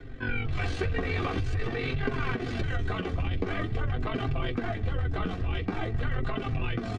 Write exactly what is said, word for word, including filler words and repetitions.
Vicinity amongst me. Terracotta pie, terracotta pie, terracotta pie, terracotta pie.